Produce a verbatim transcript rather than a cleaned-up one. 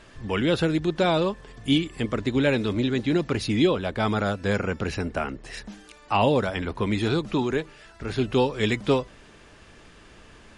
Volvió a ser diputado y, en particular, en dos mil veintiuno presidió la Cámara de Representantes. Ahora, en los comicios de octubre, resultó electo